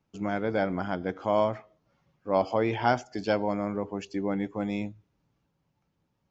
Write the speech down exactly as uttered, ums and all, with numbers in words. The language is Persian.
روزمره در محل کار راههایی هست که جوانان را پشتیبانی کنیم؟